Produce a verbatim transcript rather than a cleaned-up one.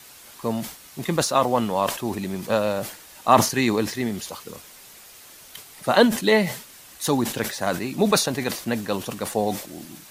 يمكن بس آر واحد وآر اثنين اللي مم... آه... آر ثلاثة وإل ثلاثة مين مستخدمه. فأنت ليه تسوي التريكس هذه؟ مو بس عشان تقدر تتنقل وترقى فوق